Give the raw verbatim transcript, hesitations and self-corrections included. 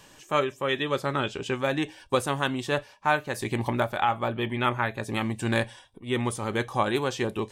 فایده واسه نداشته باشه، ولی واسه همیشه هر کسی که میخوام دفعه اول ببینم، هر کسی میگم میتونه یه مصاحبه کاری باشه یا دو